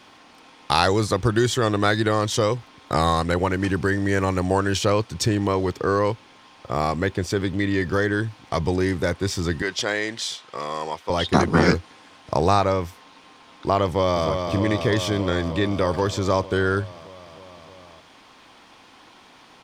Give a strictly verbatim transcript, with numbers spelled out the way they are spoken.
I was a producer on the Maggie Dawn show. Um, they wanted me to bring me in on the morning show to team up with Earl, uh, making Civic Media greater. I believe that this is a good change. Um, I feel like it'd be a, a lot of, a lot of uh, uh, communication and getting our voices out there.